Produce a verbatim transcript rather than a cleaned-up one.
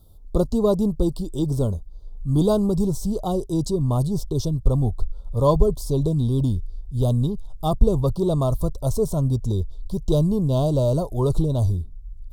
प्रतिवादींपैकी एकजण, मिलानमधील सीआयएचे माजी स्टेशन प्रमुख रॉबर्ट सेल्डन लेडी यांनी आपल्या वकिलामार्फत असे सांगितले की त्यांनी न्यायालयाला ओळखले नाही.